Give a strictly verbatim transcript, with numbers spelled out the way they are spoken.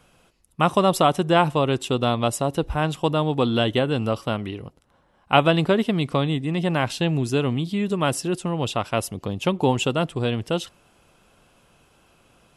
من خودم ساعت ده وارد شدم و ساعت پنج خودم رو با لگد انداختم بیرون. اولین کاری که میکنید اینه که نقشه موزه رو میگیرید و مسیرتون رو مشخص میکنید، چون گم شدن تو هرمیتاژ